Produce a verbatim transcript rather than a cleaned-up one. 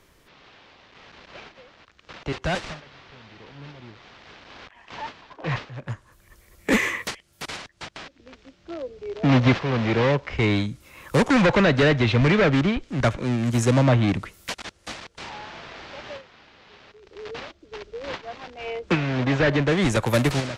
Tita cyangwa igikundiro umwe muri bo. Ni igikundiro. Okay. Uko kumva ko nagerageje muri babiri ngizemo amahirwe. Bizagenda biza kuva ndi kubona